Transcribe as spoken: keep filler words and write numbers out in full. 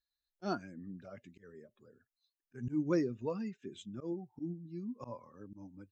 I'm Doctor Gary Epler. The new way of life is know who you are moment